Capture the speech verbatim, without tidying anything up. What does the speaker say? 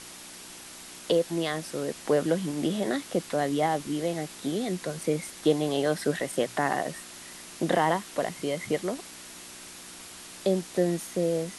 etnias o de pueblos indígenas que todavía viven aquí, entonces tienen ellos sus recetas raras, por así decirlo. Entonces